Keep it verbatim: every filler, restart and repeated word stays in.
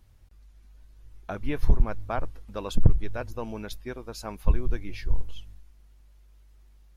Havia format part de les propietats del monestir de Sant Feliu de Guíxols.